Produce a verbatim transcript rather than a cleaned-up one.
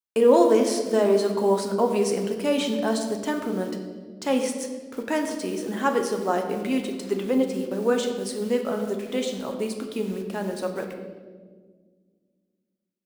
In all this, there is of course an obvious implication as to the temperament, tastes, propensities and habits of life imputed to the divinity by worshippers who live under the tradition of these pecuniary canons of reputation.